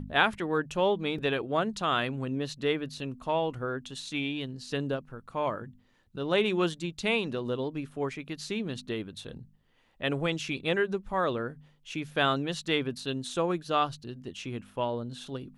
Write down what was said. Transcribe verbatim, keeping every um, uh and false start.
afterward told me that at one time when Miss Davidson called her to see and send up her card, the lady was detained a little before she could see Miss Davidson, and when she entered the parlor, she found Miss Davidson so exhausted that she had fallen asleep.